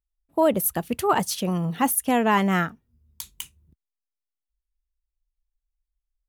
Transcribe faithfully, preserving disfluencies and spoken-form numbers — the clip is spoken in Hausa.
ko da suka fito a cikin hasken rana.